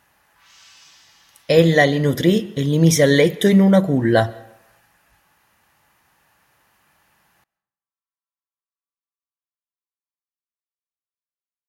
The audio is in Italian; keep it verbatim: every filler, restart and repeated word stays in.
Ella li nutrì e li mise a letto in una culla.